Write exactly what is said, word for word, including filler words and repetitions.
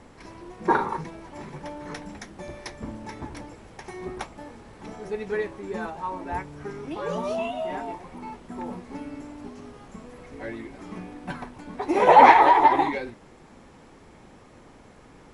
Was anybody at the uh, Hollaback crew? Yeah? Cool. How are you? What do you guys